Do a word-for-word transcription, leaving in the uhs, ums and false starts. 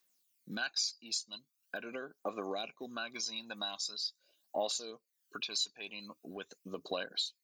Max Eastman, editor of the radical magazine The Masses, also participating with the players.